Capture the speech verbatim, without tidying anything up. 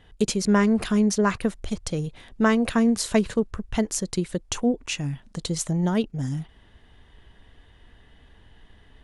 It is mankind's lack of pity, mankind's fatal propensity for torture that is the nightmare.